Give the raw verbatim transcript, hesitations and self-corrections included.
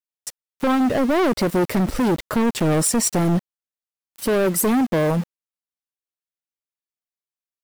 formed a relatively complete cultural system. For example,